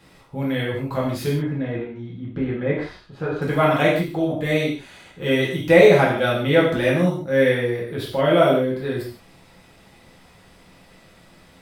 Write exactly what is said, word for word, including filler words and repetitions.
Hun, øh, hun kom i semifinalen i, i B M X, så, så det var en rigtig god dag. Øh, I dag har det været mere blandet. Øh, spoiler alert.